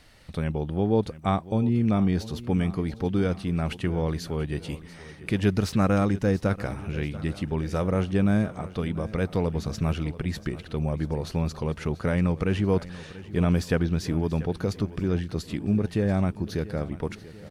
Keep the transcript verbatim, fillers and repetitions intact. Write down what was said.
To nebol dôvod a oni im namiesto spomienkových podujatí navštevovali svoje deti. Keďže drsná realita je taká, že ich deti boli zavraždené a to iba preto, lebo sa snažili prispieť k tomu, aby bolo Slovensko lepšou krajinou pre život, je na mieste, aby sme si úvodom podcastu k príležitosti úmrtia Jána Kuciaka vypočuli.